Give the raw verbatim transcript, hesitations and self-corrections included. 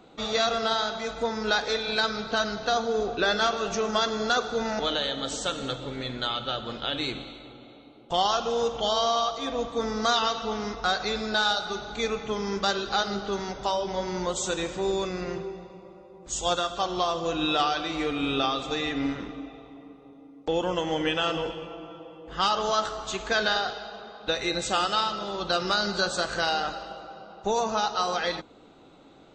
بكم لئن لم تنتهوا لنرجمنكم وليمسنكم منا عذاب أليم قالوا طائركم معكم أئنا ذكرتم بل أنتم قوم مسرفون صدق الله العلي العظيم اورونو مومنانو هر وخت چې کله د انسانانو د منځ څخه پوهه او علم